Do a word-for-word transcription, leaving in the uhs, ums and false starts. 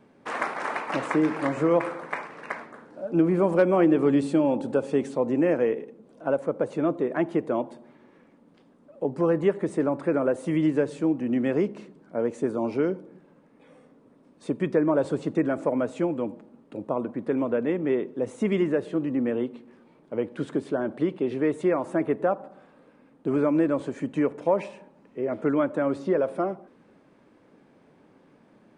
Merci, bonjour. Nous vivons vraiment une évolution tout à fait extraordinaire et à la fois passionnante et inquiétante. On pourrait dire que c'est l'entrée dans la civilisation du numérique avec ses enjeux. C'est plus tellement la société de l'information dont on parle depuis tellement d'années, mais la civilisation du numérique avec tout ce que cela implique. Et je vais essayer en cinq étapes de vous emmener dans ce futur proche et un peu lointain aussi à la fin.